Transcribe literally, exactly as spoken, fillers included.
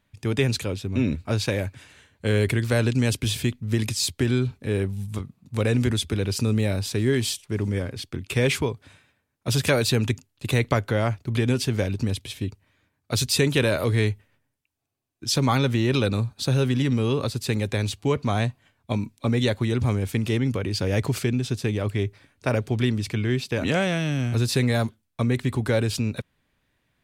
Det var det, han skrev til mig. Mm. Og så sagde jeg, øh, kan du ikke være lidt mere specifikt, hvilket spil, øh, hvordan vil du spille? Er det sådan noget mere seriøst? Vil du mere spille casual? Og så skrev jeg til ham, det, det kan jeg ikke bare gøre. Du bliver nødt til at være lidt mere specifik. Og så tænkte jeg da, okay, så mangler vi et eller andet. Så havde vi lige møde, og så tænkte jeg, da han spurgte mig, om, om ikke jeg kunne hjælpe ham med at finde Gaming Buddies, og jeg ikke kunne finde det, så tænkte jeg, okay, der er der et problem, vi skal løse der. Ja, ja, ja. Og så tænkte jeg, om ikke vi kunne gøre det sådan, at